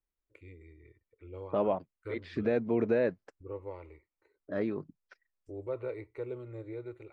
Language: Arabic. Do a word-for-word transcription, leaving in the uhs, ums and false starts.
اوكي، اللي هو عمل طبعا كتاب. اتش داد بورداد. برافو عليك. ايوه. وبدأ يتكلم ان ريادة